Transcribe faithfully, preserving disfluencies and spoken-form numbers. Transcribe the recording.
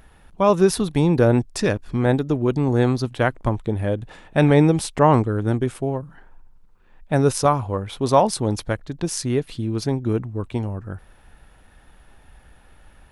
While this was being done, Tip mended the wooden limbs of Jack Pumpkinhead and made them stronger than before. And the Sawhorse was also inspected to see if he was in good working order.